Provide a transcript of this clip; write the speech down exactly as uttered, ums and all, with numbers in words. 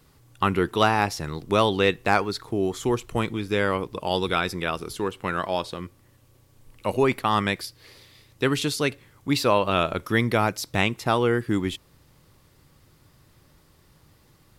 under glass and well lit. That was cool. Source Point was there. All the guys and gals at Source Point are awesome. Ahoy Comics. There was just like, we saw uh, a Gringotts bank teller who was